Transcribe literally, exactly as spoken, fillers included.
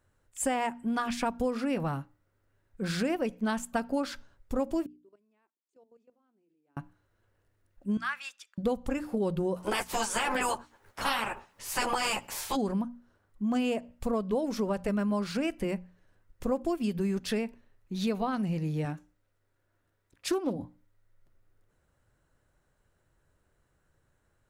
Це наша пожива. Живить нас також проповідування цього Євангелія. Навіть до приходу на цю землю кар семи сурм ми продовжуватимемо жити, проповідуючи Євангелія. Чому?